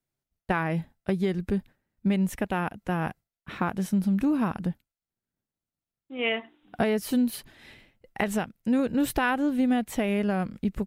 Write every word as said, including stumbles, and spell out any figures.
dig og hjælpe mennesker, der, der har det sådan, som du har det. Ja. Yeah. Og jeg synes, altså, nu, nu startede vi med at tale om i,